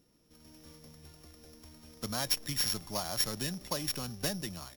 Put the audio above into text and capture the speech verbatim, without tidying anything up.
The matched pieces of glass are then placed on bending iron.